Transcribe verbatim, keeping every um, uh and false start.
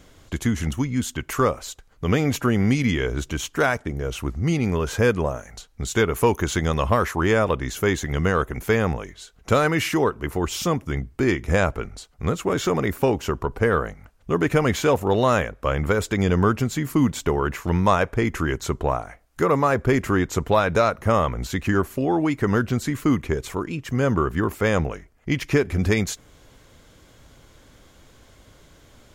Institutions we used to trust. The mainstream media is distracting us with meaningless headlines instead of focusing on the harsh realities facing American families. Time is short before something big happens, and that's why so many folks are preparing. They're becoming self-reliant by investing in emergency food storage from My Patriot Supply. Go to my patriot supply dot com and secure four-week emergency food kits for each member of your family. Each kit contains